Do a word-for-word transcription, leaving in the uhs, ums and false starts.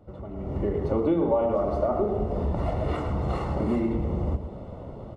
twenty minute period. So we'll do the low drive to start with.